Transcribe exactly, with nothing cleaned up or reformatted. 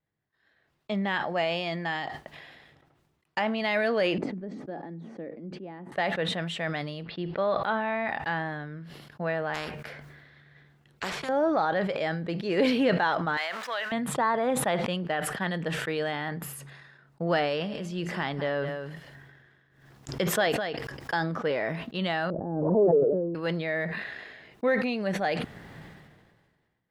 in that way, and that, I mean, I relate to this, the uncertainty aspect, which I'm sure many people are, um, where, like, I feel a lot of ambiguity about my employment status. I think that's kind of the freelance way, is you kind of, it's like, like unclear, you know, um, when you're working with, like,